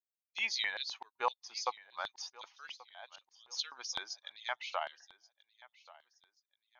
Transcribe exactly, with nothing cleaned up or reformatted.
These units were built to supplement the first unit services in Hampshire.